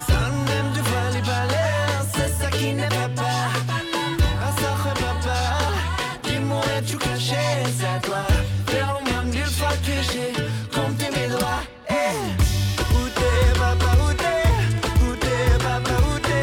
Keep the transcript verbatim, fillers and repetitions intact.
Ça n'aime du fois les balais, c'est ça qui n'est pas pas. Un sacré papa, dis-moi es-tu caché, c'est à toi. Faire au moins mille fois que j'ai compté mes doigts. Où t'es papa, où t'es? Où t'es papa, où t'es?